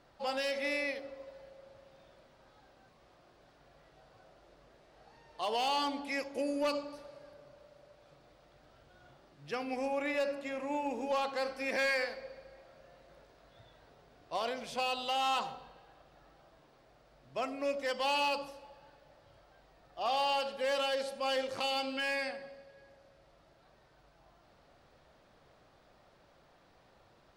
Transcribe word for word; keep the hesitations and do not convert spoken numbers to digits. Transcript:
बनेगी, अवाम की कुव्वत जमहूरियत की रूह हुआ करती है और इंशाअल्लाह बनने के बाद आज डेरा इस्माइल खान में